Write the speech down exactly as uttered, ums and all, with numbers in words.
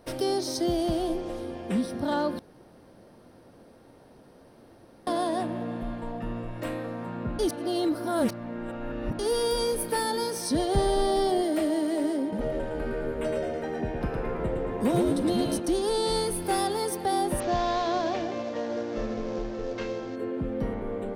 geschehen. Ich brauch ich nehm raus, ist alles schön. Und mit dir ist alles besser.